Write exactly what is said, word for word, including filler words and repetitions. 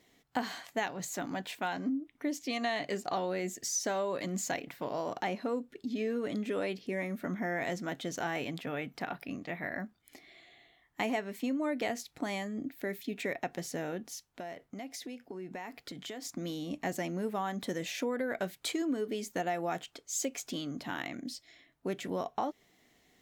Oh, that was so much fun. Christina is always so insightful. I hope you enjoyed hearing from her as much as I enjoyed talking to her. I have a few more guests planned for future episodes, but next week we'll be back to just me as I move on to the shorter of two movies that I watched sixteen times, which will also